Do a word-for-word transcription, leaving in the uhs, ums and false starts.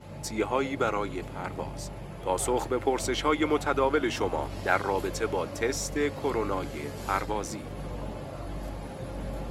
توصیه‌هایی برای پرواز. پاسخ به پرسش‌های متداول شما در رابطه با تست کرونای پروازی.